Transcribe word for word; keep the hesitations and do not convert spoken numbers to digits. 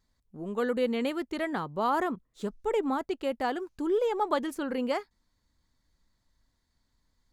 உங்களுடைய நினைவுத்திறன் அபாரம்! எப்படி மாத்தி கேட்டாலும் துல்லியமா பதில் சொல்றீங்க.